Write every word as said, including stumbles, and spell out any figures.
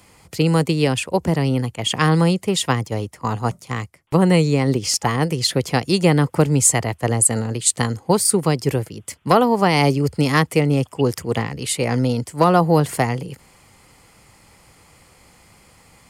Prima díjas operaénekes álmait és vágyait hallhatják. Van-e ilyen listád, és hogyha igen, akkor mi szerepel ezen a listán? Hosszú vagy rövid? Valahova eljutni, átélni egy kulturális élményt, valahol fellép.